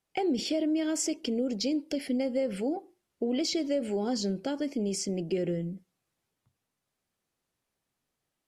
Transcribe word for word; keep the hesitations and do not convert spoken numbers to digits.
Amek armi ɣas akken urǧin ṭṭifen adabu, ulac adabu ajenṭaḍ i ten-yesnegren?